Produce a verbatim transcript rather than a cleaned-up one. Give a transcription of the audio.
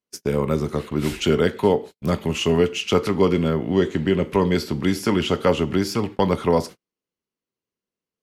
evo ne znam kako bi drugčije rekao, nakon što već četiri godine uvijek je bio na prvom mjestu Brisel i šta kaže Brisel, pa onda Hrvatska.